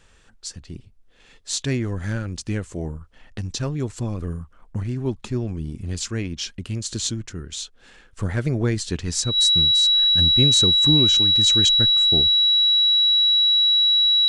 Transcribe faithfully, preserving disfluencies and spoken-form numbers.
said he. "Stay your hand, therefore, and tell your father, or he will kill me in his rage against the suitors, for having wasted his substance and been so foolishly disrespectful."